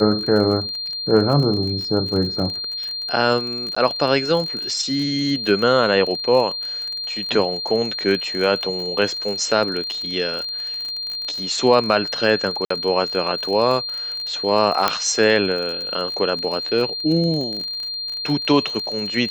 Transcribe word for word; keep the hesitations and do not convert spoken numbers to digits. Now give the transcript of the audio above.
Ok, ouais. Quel genre de logiciel, par exemple? Euh, alors par exemple, si demain à l'aéroport, tu te rends compte que tu as ton responsable qui, euh, qui soit maltraite un collaborateur à toi, soit harcèle euh, un collaborateur, ou toute autre conduite